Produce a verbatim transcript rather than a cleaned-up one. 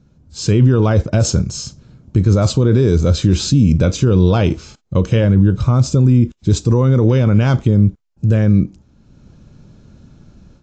Save your life essence, because that's what it is. That's your seed. That's your life. Okay. And if you're constantly just throwing it away on a napkin, then